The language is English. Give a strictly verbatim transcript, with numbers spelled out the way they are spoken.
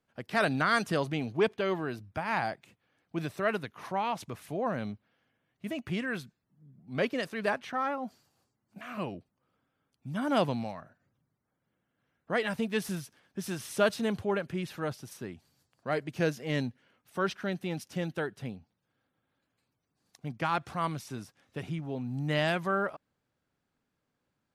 a cat of nine tails being whipped over his back with the threat of the cross before him. You think Peter's making it through that trial? No, none of them are. Right? And I think this is this is such an important piece for us to see, right? Because in First Corinthians ten thirteen, I mean, God promises that he will never